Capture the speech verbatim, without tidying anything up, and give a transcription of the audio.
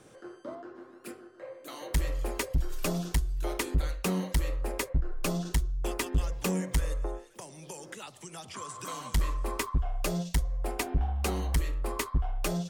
We not trust them.